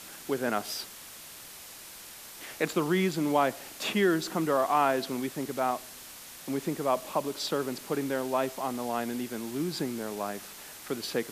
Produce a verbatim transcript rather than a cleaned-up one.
within us. It's the reason why tears come to our eyes when we think about when we think about public servants putting their life on the line and even losing their life for the sake of